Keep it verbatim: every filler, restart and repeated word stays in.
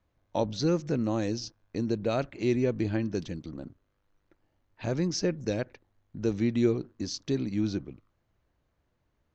Observe the noise in the dark area behind the gentleman. Having said that, the video is still usable.